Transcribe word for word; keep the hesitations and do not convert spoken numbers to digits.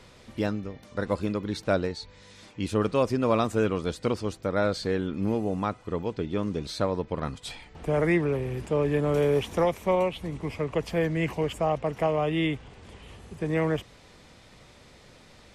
limpiando, recogiendo cristales y sobre todo haciendo balance de los destrozos tras el nuevo macro botellón del sábado por la noche. Terrible, todo lleno de destrozos, incluso el coche de mi hijo estaba aparcado allí y tenía un